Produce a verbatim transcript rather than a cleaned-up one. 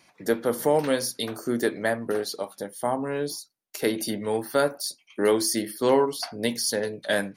The performers included members of the Farmers, Katie Moffat, Rosie Flores Nixon, and